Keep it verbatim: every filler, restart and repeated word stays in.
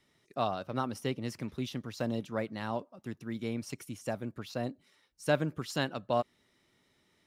Uh, if I'm not mistaken, his completion percentage right now through three games, sixty-seven percent, seven percent above